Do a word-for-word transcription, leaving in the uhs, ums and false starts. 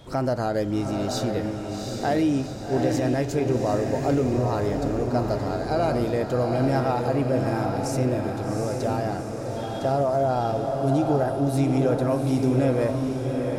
Cantatare music, she did. Ari would as a night trade to Barubo, Alumihari, Cantatare, Arari, Romania, Aribana, Senator, Jaya, Jaro, when you go at Uzi, you don't never.